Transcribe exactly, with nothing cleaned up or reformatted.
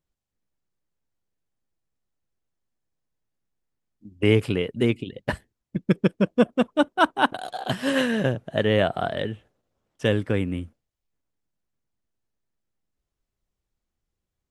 देख ले देख ले। अरे यार, चल कोई नहीं।